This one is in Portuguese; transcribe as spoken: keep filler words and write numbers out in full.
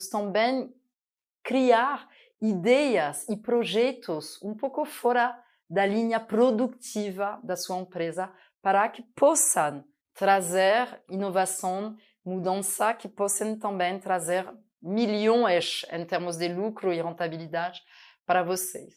também criar ideias e projetos um pouco fora da linha produtiva da sua empresa para que possam trazer inovação, mudança, que possam também trazer milhões em termos de lucro e rentabilidade para vocês.